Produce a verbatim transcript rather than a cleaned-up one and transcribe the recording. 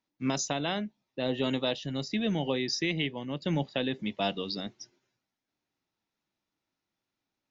مثلاً در جانورشناسی به مقایسه حیوانات مختلف می‌پردازند